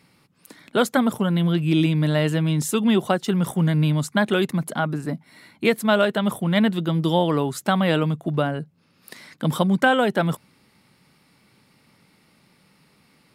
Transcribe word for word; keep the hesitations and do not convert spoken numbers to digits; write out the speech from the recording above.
לא סתם מחוננים רגילים, אלא איזה מין סוג מיוחד של מחוננים. אסנת לא התמצאה בזה. היא עצמה לא הייתה מחוננת וגם דרור לא, הוא סתם היה לא מקובל. גם חמותה לא הייתה מחוננת.